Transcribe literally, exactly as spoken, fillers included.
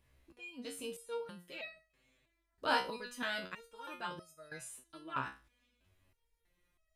Dang, this seems so unfair. But over time, I thought about this verse a lot.